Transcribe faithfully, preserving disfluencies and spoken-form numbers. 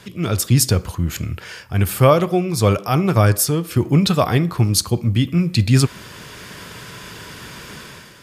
als Riester prüfen. Eine Förderung soll Anreize für untere Einkommensgruppen bieten, die diese